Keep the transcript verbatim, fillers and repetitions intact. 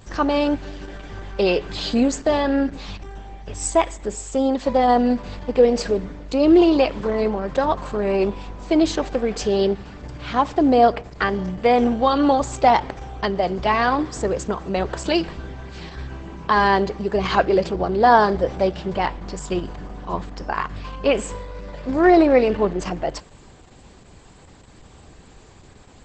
coming, it cues them, it sets the scene for them. They go into a dimly lit room or a dark room, finish off the routine, have the milk, and then one more step and then down, so it's not milk sleep. And you're going to help your little one learn that they can get to sleep after that. It's really, really important to have bedtime